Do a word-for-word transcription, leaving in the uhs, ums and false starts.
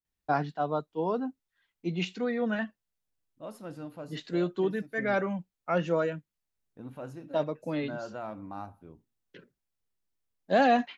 tarde estava toda e destruiu, né? Nossa, mas eu não fazia Destruiu ideia tudo e desse filme. pegaram a joia Eu não fazia que ideia que estava esse com filme era eles. da Marvel. É, é.